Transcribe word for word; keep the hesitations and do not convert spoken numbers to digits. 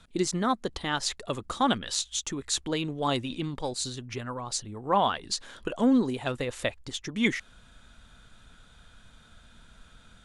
It is not the task of economists to explain why the impulses of generosity arise, but only how they affect distribution.